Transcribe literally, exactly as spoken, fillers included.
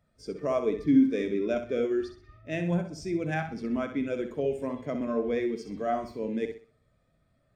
So probably Tuesday will be leftovers, and we'll have to see what happens. There might be another cold front coming our way with some groundswell mix